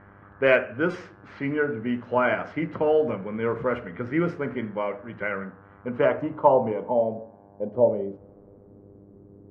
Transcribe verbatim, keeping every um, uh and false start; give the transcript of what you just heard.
that this senior to be class, he told them when they were freshmen, because he was thinking about retiring. In fact, he called me at home and told me,